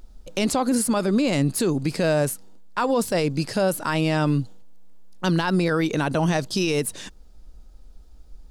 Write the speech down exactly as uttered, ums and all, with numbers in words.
and talking to some other men too, because I will say, because I am, I'm not married and I don't have kids,